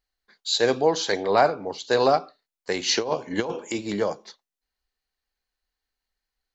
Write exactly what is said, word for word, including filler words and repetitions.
Cérvol, senglar, mostela, teixó, llop i guillot.